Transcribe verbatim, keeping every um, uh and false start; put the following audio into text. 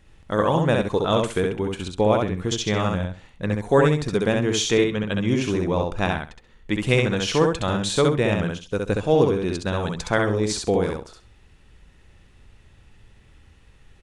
Our own medical outfit, which was bought in Christiania, and according to the vendor's statement unusually well packed, became in a short time so damaged that the whole of it is now entirely spoiled.